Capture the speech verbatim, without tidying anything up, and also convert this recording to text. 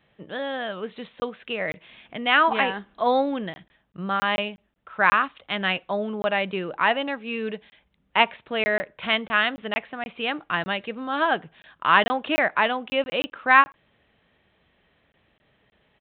uh, was just so scared. And now yeah. I own my craft and I own what I do. I've interviewed X player ten times. The next time I see him, I might give him a hug. I don't care. I don't give a crap